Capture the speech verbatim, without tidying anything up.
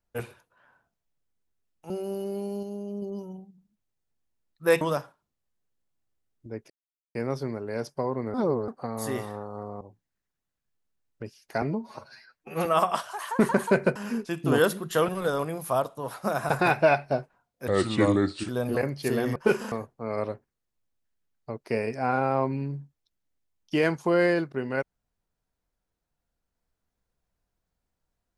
Mm, de cruda. ¿De qué nacionalidad es Pablo Neruda? Uh, sí. ¿Mexicano? No. Si tuviera no. escuchado uno le da un infarto. Es chileno. Chileno. Chileno. Sí. Ahora. Ok. Um, ¿Quién fue el primer